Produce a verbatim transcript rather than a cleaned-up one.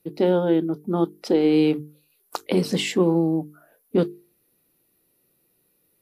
יותר נותנות איזשהו